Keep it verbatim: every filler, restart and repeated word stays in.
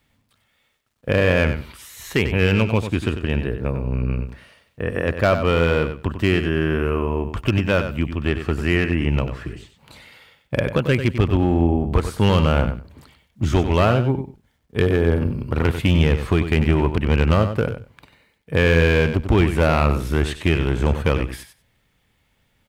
É, sim, não conseguiu surpreender. Não, é, acaba por ter a oportunidade de o poder fazer e não o fez. É, quanto à equipa do Barcelona, jogo largo, é, Rafinha foi quem deu a primeira nota. É, depois, à asa esquerda, João Félix